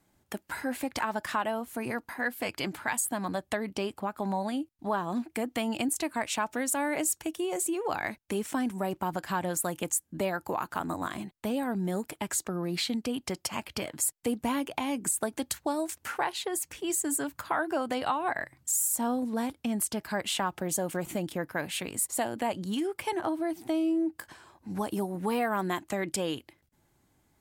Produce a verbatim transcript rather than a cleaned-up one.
The perfect avocado for your perfect impress them on the third date guacamole? Well, good thing Instacart shoppers are as picky as you are. They find ripe avocados like it's their guac on the line. They are milk expiration date detectives. They bag eggs like the twelve precious pieces of cargo they are. So let Instacart shoppers overthink your groceries so that you can overthink what you'll wear on that third date.